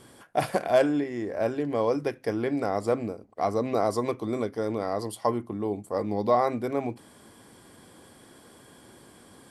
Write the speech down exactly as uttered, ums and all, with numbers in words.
قال لي قال لي ما والدك كلمنا، عزمنا عزمنا عزمنا كلنا، كان عزم صحابي كلهم، فالموضوع عندنا